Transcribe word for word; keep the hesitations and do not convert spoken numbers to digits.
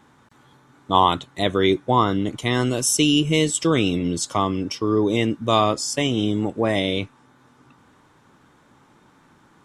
Not everyone can see his dreams come true in the same way.